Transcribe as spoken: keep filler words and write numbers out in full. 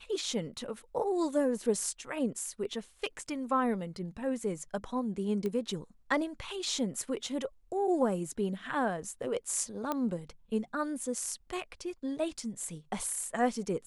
patient of all those restraints which a fixed environment imposes upon the individual, an impatience which had always been hers, though it slumbered in unsuspected latency, asserted itself